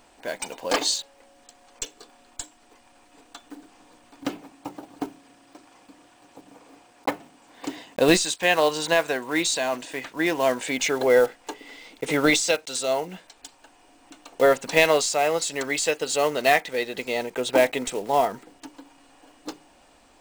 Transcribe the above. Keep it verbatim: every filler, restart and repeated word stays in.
back into place. At least this panel doesn't have the resound, re-alarm feature where if you reset the zone, where if the panel is silenced and you reset the zone, then activate it again, it goes back into alarm.